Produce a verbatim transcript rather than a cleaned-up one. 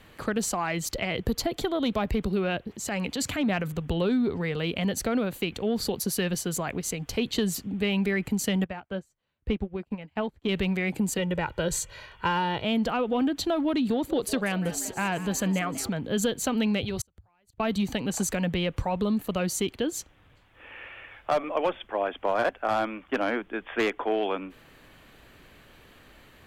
criticised, uh, particularly by people who are saying it just came out of the blue, really, and it's going to affect all sorts of services. Like we're seeing teachers being very concerned about this, people working in healthcare being very concerned about this. Uh, and I wanted to know, what are your thoughts around this uh, this announcement? Is it something that you're surprised by? Do you think this is going to be a problem for those sectors? Um, I was surprised by it. Um, you know, it's their call, and